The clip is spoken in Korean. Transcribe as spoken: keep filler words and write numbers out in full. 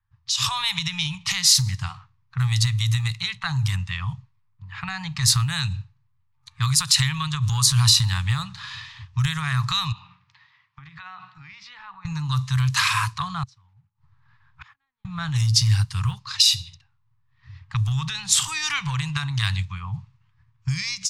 처음에 믿음이 잉태했습니다. 그럼 이제 믿음의 일 단계인데요. 하나님께서는 여기서 제일 먼저 무엇을 하시냐면 우리로 하여금 우리가 의지하고 있는 것들을 다 떠나서 하나님만 의지하도록 하십니다. 그러니까 모든 소유를 버린다는 게 아니고요. 의지